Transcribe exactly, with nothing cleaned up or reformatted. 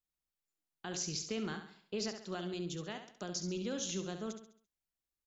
El sistema és actualment jugat pels millors jugadors